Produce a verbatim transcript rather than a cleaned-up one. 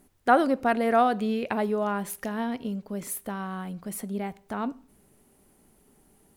Dato che parlerò di ayahuasca in questa, in questa diretta,